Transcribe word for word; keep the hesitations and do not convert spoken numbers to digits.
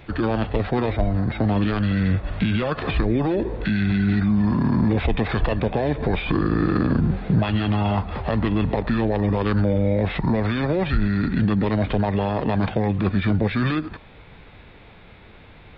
Que van a estar fuera son, son Adrián y, y Jack, seguro, y los otros que están tocados, pues eh, mañana antes del partido valoraremos los riesgos y intentaremos tomar la, la mejor decisión posible.